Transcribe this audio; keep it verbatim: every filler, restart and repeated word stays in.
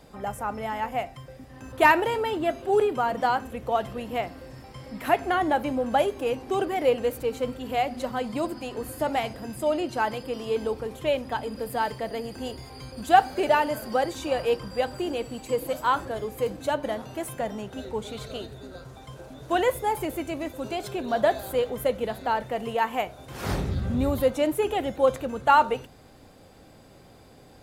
मामला सामने आया है। कैमरे में यह पूरी वारदात रिकॉर्ड हुई है। घटना नवी मुंबई के तुर्भे रेलवे स्टेशन की है, जहां युवती उस समय घनसोली जाने के लिए लोकल ट्रेन का इंतजार कर रही थी, जब तिरालीस वर्षीय एक व्यक्ति ने पीछे से आकर उसे जबरन किस करने की कोशिश की। पुलिस ने सीसीटीवी फुटेज की मदद से उसे गिरफ्तार कर लिया है। न्यूज एजेंसी के रिपोर्ट के मुताबिक